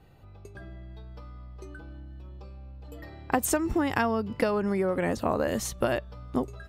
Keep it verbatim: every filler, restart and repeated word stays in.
At some point I will go and reorganize all this, but... Oh,